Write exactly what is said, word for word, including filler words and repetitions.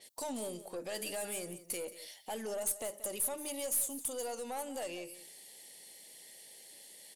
Comunque, praticamente, allora aspetta, rifammi il riassunto della domanda che